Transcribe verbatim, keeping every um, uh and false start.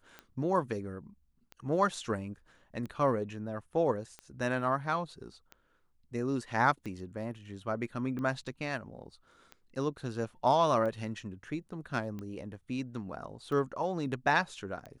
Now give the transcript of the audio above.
more vigor, more strength, and courage in their forests than in our houses. They lose half these advantages by becoming domestic animals. It looks as if all our attention to treat them kindly and to feed them well served only to bastardize